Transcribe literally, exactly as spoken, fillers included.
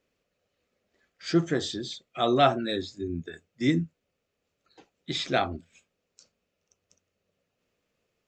Şüphesiz Allah nezdinde din İslam'dır.